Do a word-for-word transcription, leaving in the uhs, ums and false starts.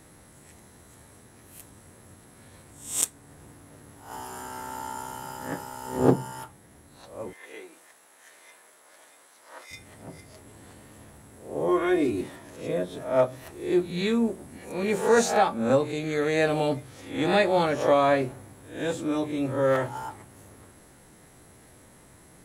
Okay. Alrighty. Yes. Uh, if you, when you first stop milking your animal, you might want to try just milking her